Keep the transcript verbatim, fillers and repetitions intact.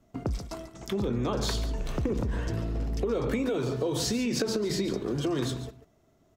Those are nuts. What are peanuts? Oh, seeds, sesame seed joints.